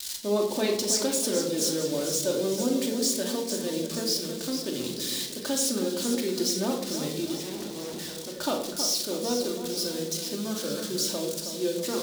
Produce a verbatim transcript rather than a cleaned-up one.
And what quite disgusted our visitor was that when one drinks the health of any person or company, the custom of the country does not permit you to drink. A cup is filled up and presented to him or her whose health you have drunk.